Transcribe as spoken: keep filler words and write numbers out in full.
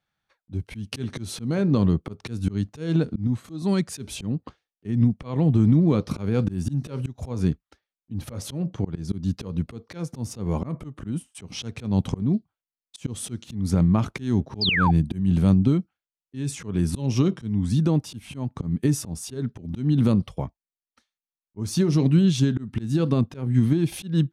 Depuis quelques semaines, dans le podcast du Retail, nous faisons exception et nous parlons de nous à travers des interviews croisées. Une façon pour les auditeurs du podcast d'en savoir un peu plus sur chacun d'entre nous, sur ce qui nous a marqué au cours de l'année deux mille vingt-deux et sur les enjeux que nous identifions comme essentiels pour deux mille vingt-trois. Aussi aujourd'hui, j'ai le plaisir d'interviewer Philippe